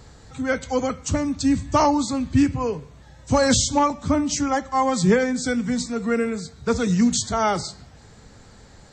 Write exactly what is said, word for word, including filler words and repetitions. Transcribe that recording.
Evacuate over twenty thousand people. For a small country like ours here in Saint Vincent and the Grenadines, that's a huge task.